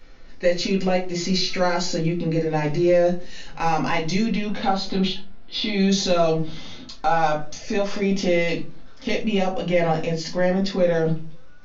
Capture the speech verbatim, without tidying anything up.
that you'd like to see stressed so you can get an idea. Um, I do do custom sh shoes, so uh, feel free to hit me up again on Instagram and Twitter.